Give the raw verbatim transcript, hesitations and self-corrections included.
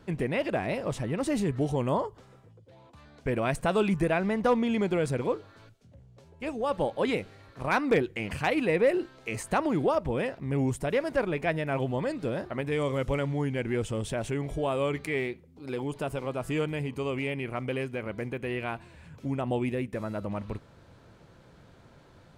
negra, ¿eh? O sea, yo no sé si es bug o no, pero ha estado literalmente a un milímetro de ser gol. ¡Qué guapo! Oye, Rumble en high level está muy guapo, ¿eh? Me gustaría meterle caña en algún momento, ¿eh? También te digo que me pone muy nervioso. O sea, soy un jugador que le gusta hacer rotaciones y todo bien, y Rumble es de repente te llega una movida y te manda a tomar por...